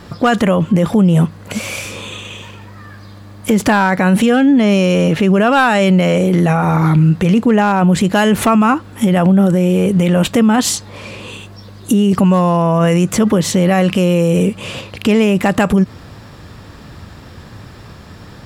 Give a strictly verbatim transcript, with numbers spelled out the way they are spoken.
cuatro de junio. Esta canción eh, figuraba en eh, la película musical Fama, era uno de, de los temas, y como he dicho, pues era el que, el que le catapultó